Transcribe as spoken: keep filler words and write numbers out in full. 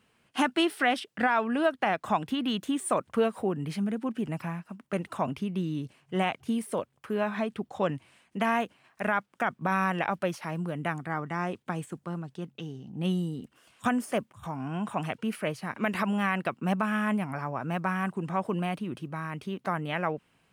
Happy Fresh เราเลือกแต่ของที่ดีที่สดเพื่อคุณดิฉันไม่ได้พูดผิดนะคะเป็นของที่ดีและที่สดเพื่อให้ทุกคนได้รับกลับบ้านแล้วเอาไปใช้เหมือนดังเราได้ไปซูเปอร์มาร์เก็ตเองนี่คอนเซปต์ของของ Happy Fresh อ่ะมันทำงานกับแม่บ้านอย่างเราอ่ะแม่บ้านคุณพ่อคุณแม่ที่อยู่ที่บ้านที่ตอนนี้เรา